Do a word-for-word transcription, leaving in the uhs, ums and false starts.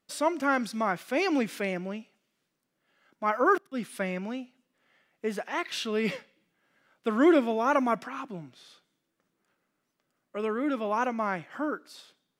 sometimes my family family, my earthly family, is actually the root of a lot of my problems, or the root of a lot of my hurts